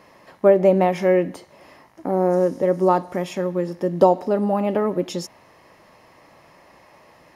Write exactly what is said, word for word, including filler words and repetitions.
where they measured uh, their blood pressure with the Doppler monitor, which is